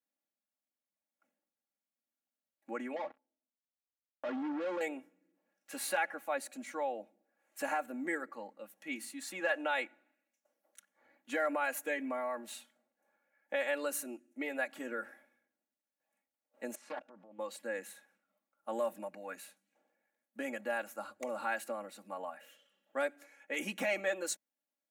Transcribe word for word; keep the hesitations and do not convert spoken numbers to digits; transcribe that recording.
What do you want? Are you willing to sacrifice control to have the miracle of peace? You see, that night, Jeremiah stayed in my arms. And, and listen, me and that kid are inseparable most days. I love my boys. Being a dad is the, one of the highest honors of my life, right? He came in this